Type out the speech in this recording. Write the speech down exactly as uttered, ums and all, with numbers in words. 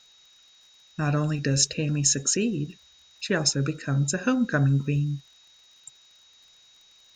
Not only does Tammy succeed, she also becomes a homecoming queen.